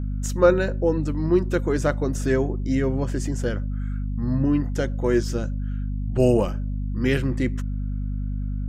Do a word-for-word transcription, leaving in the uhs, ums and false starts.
semana onde muita coisa aconteceu e eu vou ser sincero, muita coisa boa, mesmo tipo